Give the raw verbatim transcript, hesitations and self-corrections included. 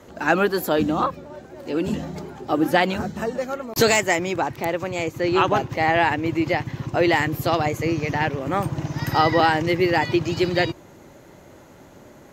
हाम्रो त छैन हो त्यो पनि अब जान्यो सो गाइस हामी भात खाएर पनि आइसक्यो भात खाएर हामी दुईटा अहिले हामी सब आइसक्यो केटाहरू हैन अब हामीले फेरि राति डिजेमा जाने